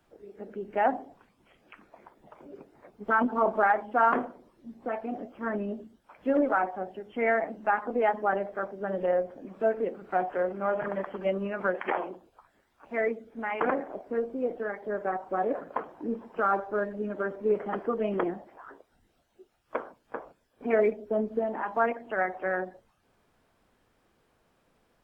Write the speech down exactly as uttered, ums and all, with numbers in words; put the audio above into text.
Topeka. John Paul Bradshaw, second attorney. Julie Rochester, chair and faculty athletics representative and associate professor, Northern Michigan University. Harry Snyder, associate director of athletics, East Stroudsburg University of Pennsylvania. Harry Stinson, athletics director,